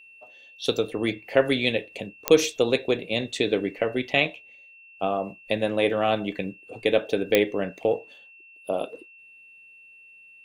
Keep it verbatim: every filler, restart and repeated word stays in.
so that the recovery unit can push the liquid into the recovery tank, um, and then later on you can hook it up to the vapor and pull uh,